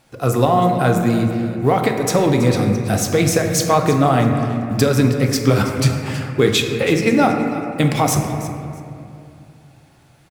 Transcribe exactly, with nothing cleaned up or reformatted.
As long as the rocket that's holding it on a SpaceX Falcon nine doesn't explode, which is not impossible.